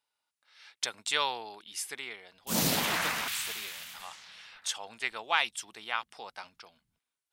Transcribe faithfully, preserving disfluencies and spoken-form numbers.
拯救以色列人或者是部分以色列人哈，从这个外族的压迫当中